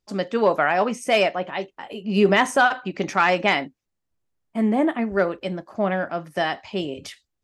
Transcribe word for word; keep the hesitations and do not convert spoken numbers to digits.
ultimate do-over. I always say it like, I, you mess up, you can try again. And then I wrote in the corner of that page,